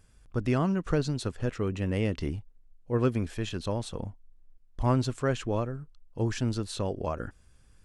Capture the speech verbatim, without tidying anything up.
But the omnipresence of heterogeneity, or living fishes also, ponds of fresh water, oceans of salt water,